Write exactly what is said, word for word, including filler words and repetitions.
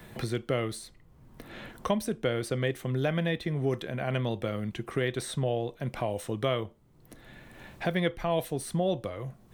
Composite bows. Composite bows are made from laminating wood and animal bone to create a small and powerful bow. Having a powerful small bow